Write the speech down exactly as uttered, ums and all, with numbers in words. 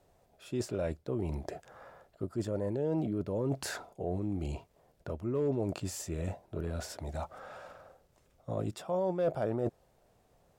She's like the wind. 그 전에는 You don't own me. The Blow Monkeys의 노래였습니다. 어, 이 처음에 발매